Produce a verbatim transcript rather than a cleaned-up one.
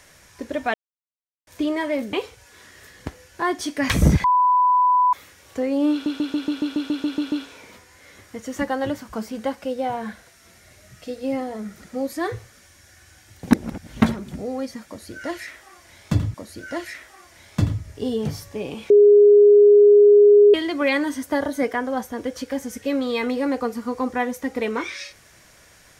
Estoy preparando tina de bebé. Ay, chicas. Estoy... Estoy sacándole sus cositas que ella... Que ella usa. Champú, esas cositas. Cositas. Y este... La piel de Brianna se está resecando bastante, chicas. Así que mi amiga me aconsejó comprar esta crema.